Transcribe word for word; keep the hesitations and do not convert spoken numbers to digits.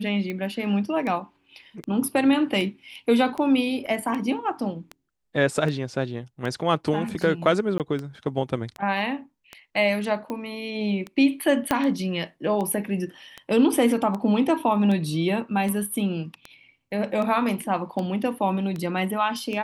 gengibre, achei muito legal. Nunca experimentei. Eu já comi, é sardinha ou atum? É sardinha, sardinha. Mas com atum fica Sardinha. quase a mesma coisa. Fica bom também. Ah, é? É, eu já comi pizza de sardinha. Ou você acredita? Eu não sei se eu tava com muita fome no dia, mas assim, eu, eu realmente estava com muita fome no dia, mas eu achei